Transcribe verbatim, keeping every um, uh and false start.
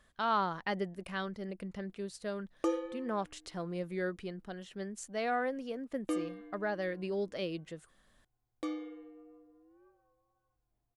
Ah, added the Count in a contemptuous tone, do not tell me of European punishments. They are in the infancy, or rather the old age of